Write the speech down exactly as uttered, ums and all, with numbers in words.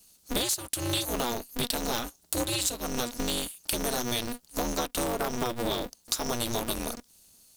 बे सावथुननि उनाव बिथाङा पुरी जगन्नाथनि केमेरामेन गंगाथरामबाबुआव खामानि मावदोंमोन।